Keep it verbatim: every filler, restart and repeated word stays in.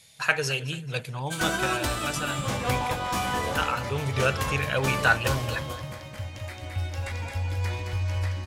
حاجة زي دي، لكن هم كمثلًا أمريكا لأ، عندهم فيديوهات كتير أوي يتعلموا من الح